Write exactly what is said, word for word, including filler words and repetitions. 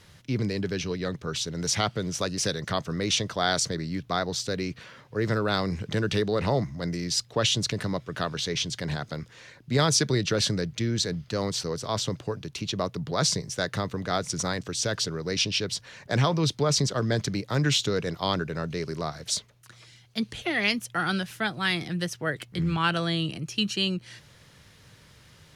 even the individual young person. And this happens, like you said, in confirmation class, maybe youth Bible study, or even around a dinner table at home when these questions can come up or conversations can happen. Beyond simply addressing the do's and don'ts, though, it's also important to teach about the blessings that come from God's design for sex and relationships and how those blessings are meant to be understood and honored in our daily lives. And parents are on the front line of this work in mm. modeling and teaching